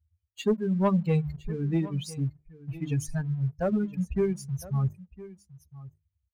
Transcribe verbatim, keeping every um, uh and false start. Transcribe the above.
Children won't gain cheerleader seat if you just hand them double computers and smartphones.